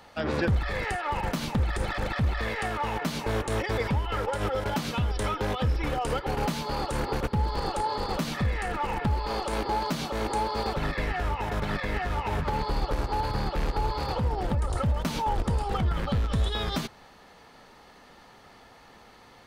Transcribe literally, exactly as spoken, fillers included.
I was just... Hit me hard, right where the back sounds good to my seat. I was like,